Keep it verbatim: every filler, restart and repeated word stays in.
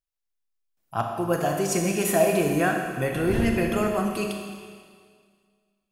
आपको बताते चले कि साइड एरिया मेट्रोविल में पेट्रोल पंप की